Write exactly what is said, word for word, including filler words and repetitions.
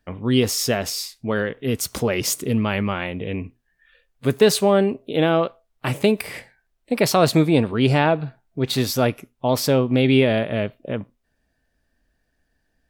reassess where it's placed in my mind. And with this one, you know, I think I think I saw this movie in rehab, which is like also maybe a, a, a